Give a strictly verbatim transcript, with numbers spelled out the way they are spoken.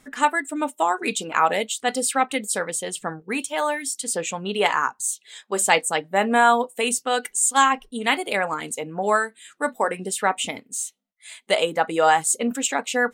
recovered from a far-reaching outage that disrupted services from retailers to social media apps, with sites like Venmo, Facebook, Slack, United Airlines, and more reporting disruptions. The A W S infrastructure